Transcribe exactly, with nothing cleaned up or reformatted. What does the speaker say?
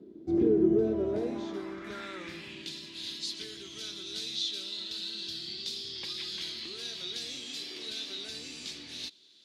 Spirit of revelation. Spirit of revelation. Revelate, revelate.